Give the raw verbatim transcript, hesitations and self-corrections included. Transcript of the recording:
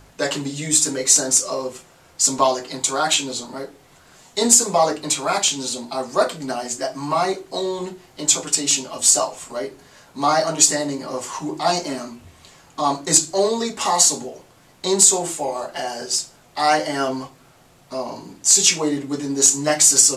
that can be used to make sense of symbolic interactionism, right? In symbolic interactionism, I recognize that my own interpretation of self, right, my understanding of who I am, um, is only possible insofar as I am um, situated within this nexus of